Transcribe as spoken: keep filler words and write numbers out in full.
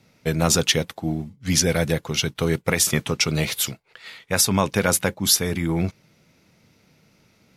na začiatku vyzerať ako, že to je presne to, čo nechcú. Ja som mal teraz takú sériu